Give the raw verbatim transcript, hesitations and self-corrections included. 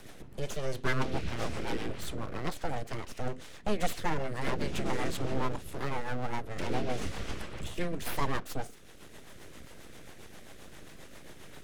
due to these bombing and whatnot. That's very tactical. They just throw them around each other when you're on the fire or whatever, and it was huge setups with